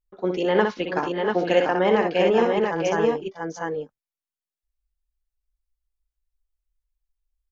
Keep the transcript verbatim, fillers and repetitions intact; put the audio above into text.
continent africà, concretament a Kenya, Tanzània i Tanzània.